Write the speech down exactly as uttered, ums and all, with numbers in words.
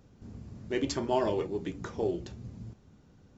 Maybe tomorrow it will be cold.